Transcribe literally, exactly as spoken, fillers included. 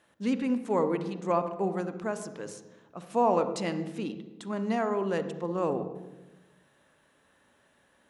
Leaping forward, he dropped over the precipice, a fall of ten feet, to a narrow ledge below.